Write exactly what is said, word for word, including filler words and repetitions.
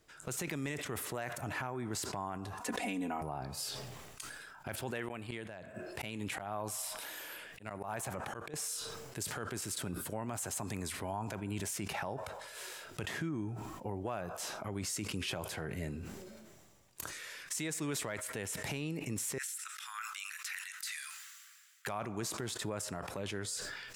Let's take a minute to reflect on how we respond to pain in our lives. I've told everyone here that pain and trials in our lives have a purpose. This purpose is to inform us that something is wrong, that we need to seek help. But who or what are we seeking shelter in? C S Lewis writes this: pain insists upon being attended to. God whispers to us in our pleasures,